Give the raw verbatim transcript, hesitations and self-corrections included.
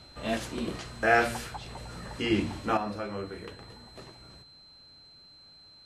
F E. F E. No, I'm talking about over here.